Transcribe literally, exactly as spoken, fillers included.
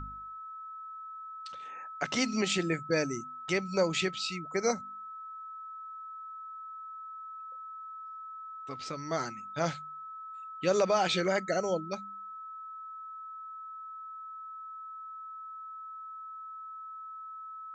اكيد مش اللي في بالي، جبنه وشيبسي وكده. طب سمعني ها. يلا بقى عشان الواحد جعان والله.